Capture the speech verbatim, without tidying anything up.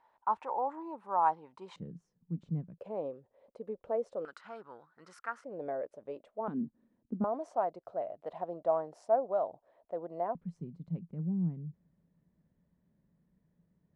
After ordering a variety of dishes, which never came, to be placed on the table and discussing the merits of each one, the Barmecide declared that having dined so well, they would now proceed to take their wine.